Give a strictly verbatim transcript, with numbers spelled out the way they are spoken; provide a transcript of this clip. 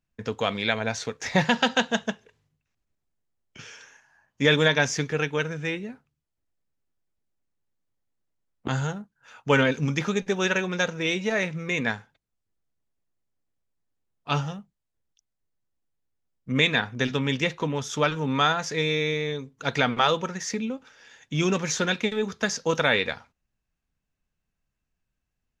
Me tocó a mí la mala suerte. ¿Y alguna canción que recuerdes de ella? Ajá. Bueno, el- un disco que te podría recomendar de ella es Mena. Ajá. Mena, del dos mil diez, como su álbum más eh, aclamado, por decirlo. Y uno personal que me gusta es Otra Era.